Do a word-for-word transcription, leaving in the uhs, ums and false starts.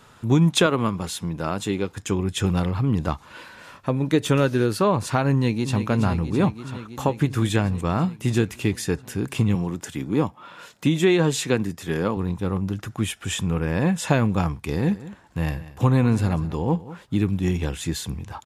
문자로만 받습니다. 저희가 그쪽으로 전화를 합니다. 한 분께 전화드려서 사는 얘기 잠깐 얘기, 나누고요. 얘기, 얘기, 얘기, 커피 두 잔과 디저트 케이크 세트 기념으로 드리고요. 디제이 할 시간도 드려요. 그러니까 여러분들 듣고 싶으신 노래 사연과 함께 네, 보내는 사람도 이름도 얘기할 수 있습니다.